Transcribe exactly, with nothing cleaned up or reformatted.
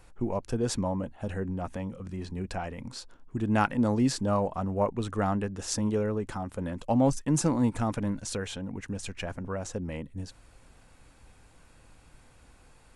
who up to this moment had heard nothing of these new tidings, who did not in the least know on what was grounded the singularly confident, almost insolently confident assertion which Mister Chaffanbrass had made in his